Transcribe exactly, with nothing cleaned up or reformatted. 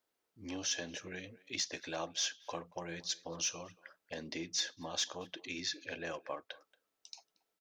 New Century is the club's corporate sponsor and its mascot is a leopard.